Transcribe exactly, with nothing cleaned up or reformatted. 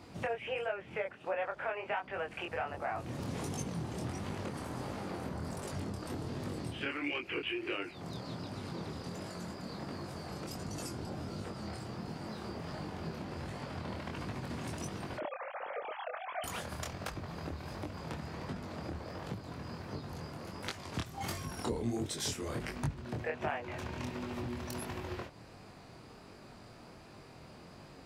Those Helo six, whatever Coney's after, let's keep it on the ground. seven one touching down. Got a mortar strike. Good find.